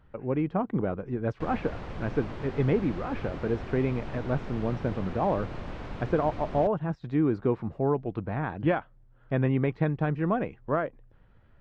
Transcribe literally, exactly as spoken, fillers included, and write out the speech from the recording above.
What are you talking about? That, that's Russia. And I said, it, it may be Russia, but it's trading at less than one cent on the dollar. I said, all, all it has to do is go from horrible to bad. Yeah. And then you make ten times your money. Right.